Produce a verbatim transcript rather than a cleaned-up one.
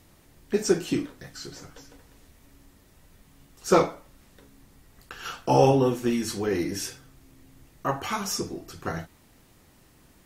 It's a cute exercise. So, all of these ways are possible to practice.